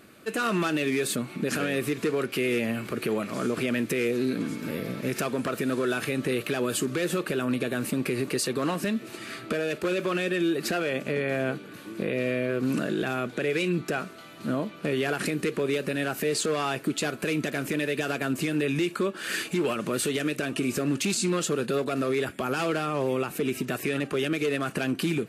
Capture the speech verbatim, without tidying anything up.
Estaba más nervioso, déjame sí. decirte, porque, porque bueno, lógicamente eh, he estado compartiendo con la gente Esclavo de sus besos, que es la única canción que, que se conocen, pero después de poner el, ¿sabes? Eh, eh, la preventa, ¿no? Eh, ya la gente podía tener acceso a escuchar treinta canciones de cada canción del disco, y bueno, pues eso ya me tranquilizó muchísimo, sobre todo cuando vi las palabras o las felicitaciones, pues ya me quedé más tranquilo.